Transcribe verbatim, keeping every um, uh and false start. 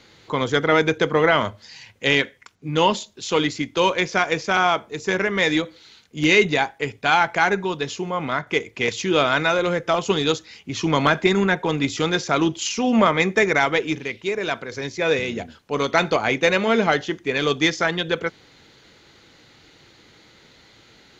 conocí a través de este programa, eh, nos solicitó esa, esa, ese remedio y ella está a cargo de su mamá, que, que es ciudadana de los Estados Unidos, y su mamá tiene una condición de salud sumamente grave y requiere la presencia de ella. Por lo tanto, ahí tenemos el hardship, tiene los diez años de presencia